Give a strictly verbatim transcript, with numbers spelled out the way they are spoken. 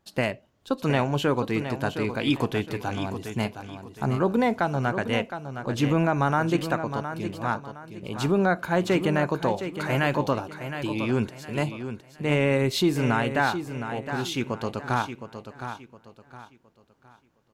して、ちょっとね、面白いこと言ってたというか、いいこと言ってたのはですね、あの、ろくねんかんの中で、自分が学んできたことっていうのは、自分が変えちゃいけないことを変えないことだって言うんですよね。で、シーズンの間、苦しいこととか、